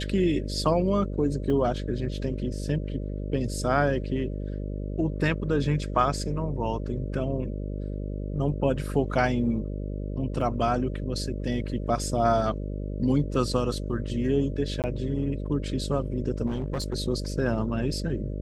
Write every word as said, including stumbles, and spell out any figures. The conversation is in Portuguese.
Acho que só uma coisa que eu acho que a gente tem que sempre pensar é que o tempo da gente passa e não volta. Então, não pode focar em um trabalho que você tenha que passar muitas horas por dia e deixar de curtir sua vida também com as pessoas que você ama. É isso aí.